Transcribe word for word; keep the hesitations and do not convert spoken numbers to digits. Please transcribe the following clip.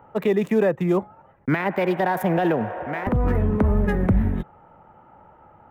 अकेली क्यों रहती हो? मैं तेरी तरह सिंगल हूँ। मैं